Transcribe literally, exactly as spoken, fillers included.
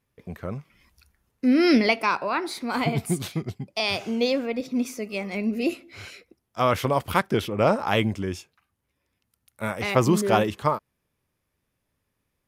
kann. Mm, lecker Ohrenschmalz. äh, nee, würde ich nicht so gern irgendwie. Aber schon auch praktisch, oder? Eigentlich. Äh, ich äh, versuch's gerade. Ich komm.